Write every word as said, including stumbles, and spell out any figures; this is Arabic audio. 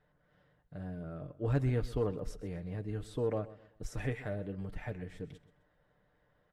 آه وهذه هي الصورة الأص... يعني هذه الصورة الصحيحة للمتحرش.